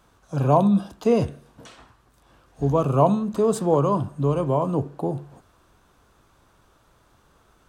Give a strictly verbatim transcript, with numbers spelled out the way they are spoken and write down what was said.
Ram til. Hun var ram til å svare, da det var noe